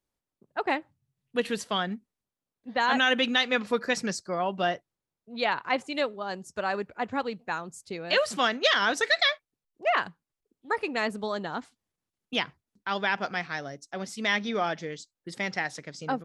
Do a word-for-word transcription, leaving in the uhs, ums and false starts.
Okay. Which was fun. That I'm not a big Nightmare Before Christmas girl, but yeah, I've seen it once, but I would I'd probably bounce to it. It was fun. Yeah, I was like, okay. Yeah. Recognizable enough. Yeah. I'll wrap up my highlights. I want to see Maggie Rogers, who's fantastic. I've seen her before.